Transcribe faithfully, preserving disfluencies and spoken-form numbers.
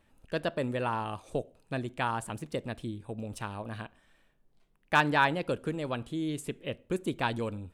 ก็จะเป็นเวลาหกนาฬิกาสามสิบเจ็ดนาทีหกโมงเช้านะฮะการย้ายเนี่ยเกิดขึ้นในวันที่สิบเอ็ดพฤศจิกายน